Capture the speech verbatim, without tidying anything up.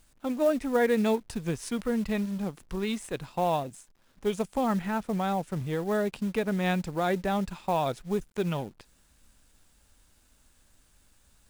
I'm going to write a note to the superintendent of police at Hawes. There's a farm half a mile from here where I can get a man to ride down to Hawes with the note.